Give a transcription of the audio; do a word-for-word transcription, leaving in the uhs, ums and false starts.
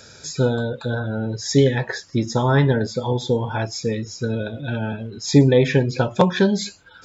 So, uh, C X Designer also has its uh, uh, simulations of functions.